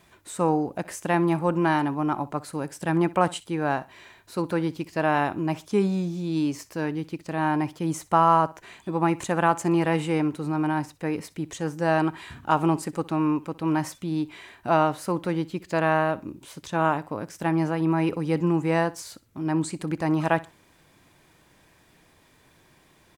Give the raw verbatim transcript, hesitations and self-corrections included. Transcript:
jsou extrémně hodné nebo naopak jsou extrémně plačtivé. Jsou to děti, které nechtějí jíst, děti, které nechtějí spát nebo mají převrácený režim, to znamená spí, spí přes den a v noci potom, potom nespí. Jsou to děti, které se třeba jako extrémně zajímají o jednu věc, nemusí to být ani hra.